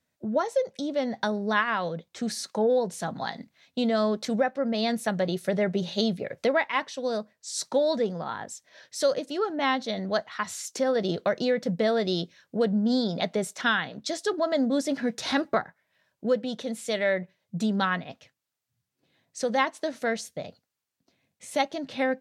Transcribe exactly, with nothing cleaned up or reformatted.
wasn't even allowed to scold someone, you know, to reprimand somebody for their behavior. There were actual scolding laws. So if you imagine what hostility or irritability would mean at this time, just a woman losing her temper would be considered demonic. So that's the first thing. Second character